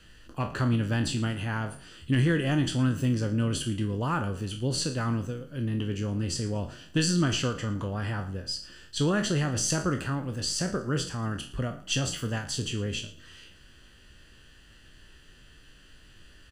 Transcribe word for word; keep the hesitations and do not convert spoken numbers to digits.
upcoming events you might have. You know, here at Annex, one of the things I've noticed we do a lot of is we'll sit down with a, an individual and they say, well, this is my short-term goal. I have this. So we'll actually have a separate account with a separate risk tolerance put up just for that situation.